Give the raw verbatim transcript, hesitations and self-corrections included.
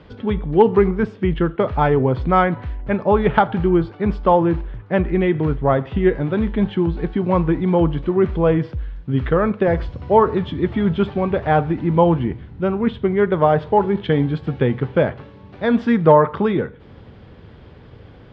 Next week will bring this feature to i O S nine, and all you have to do is install it and enable it right here, and then you can choose if you want the emoji to replace the current text or if you just want to add the emoji. Then respring your device for the changes to take effect. N C D A R cleared.